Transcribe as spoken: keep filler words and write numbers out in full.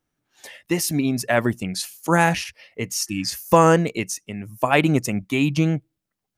This means everything's fresh, it stays fun, it's inviting, it's engaging.